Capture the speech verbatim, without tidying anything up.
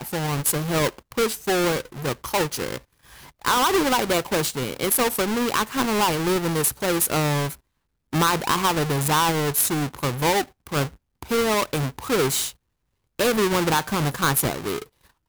platform to help push forward the culture? I really like that question. And so for me, I kind of like live in this place of my, I have a desire to provoke, propel, and push everyone that I come in contact with.